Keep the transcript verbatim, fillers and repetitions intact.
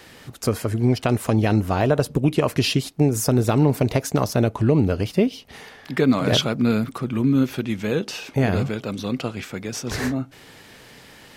zur Verfügung stand von Jan Weiler. Das beruht ja auf Geschichten, das ist so eine Sammlung von Texten aus seiner Kolumne, richtig? Genau, er ja. schreibt eine Kolumne für die Welt ja. oder Welt am Sonntag, ich vergesse das immer.